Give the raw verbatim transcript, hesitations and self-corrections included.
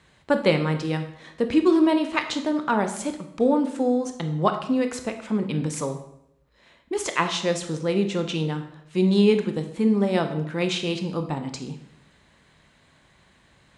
But there, my dear, the people who manufactured them are a set of born fools, and what can you expect from an imbecile? Mister Ashurst was Lady Georgina, veneered with a thin layer of ingratiating urbanity.